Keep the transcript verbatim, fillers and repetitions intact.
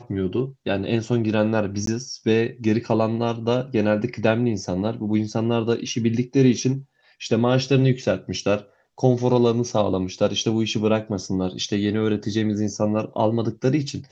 yapmıyordu. Yani en son girenler biziz ve geri kalanlar da genelde kıdemli insanlar. Bu insanlar da işi bildikleri için işte maaşlarını yükseltmişler, konfor alanını sağlamışlar. İşte bu işi bırakmasınlar. İşte yeni öğreteceğimiz insanlar almadıkları için